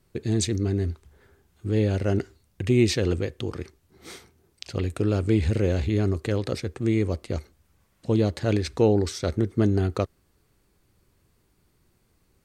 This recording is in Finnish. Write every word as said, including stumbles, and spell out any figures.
ensimmäinen V R:n dieselveturi. Se oli kyllä vihreä, hieno, keltaiset viivat ja pojat hälis koulussa, että nyt mennään katsomaan.